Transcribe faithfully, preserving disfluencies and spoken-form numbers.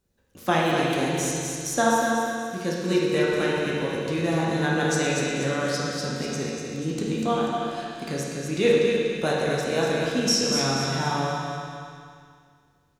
fighting against stuff, because believe me, there are plenty of people that do that, and I'm not saying that there are some, some things that need to be fought, because, because we do, but there's the other piece around how